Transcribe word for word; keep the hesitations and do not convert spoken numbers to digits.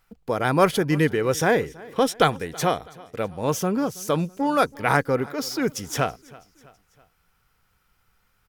परामर्श दिने व्यवसाय फस्टाउँदैछ र मसँग सम्पूर्ण ग्राहकहरूको सूची छ।